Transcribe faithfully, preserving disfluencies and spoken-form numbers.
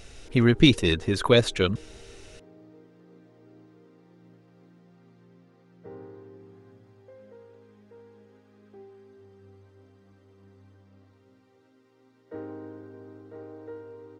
He repeated his question.